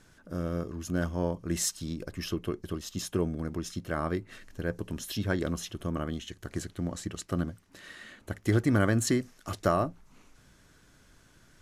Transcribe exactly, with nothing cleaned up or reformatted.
různého listí, ať už jsou to, je to listí stromů nebo listí trávy, které potom stříhají a nosí do toho mraveniště. Taky se k tomu asi dostaneme. Tak tyhle ty mravenci a ta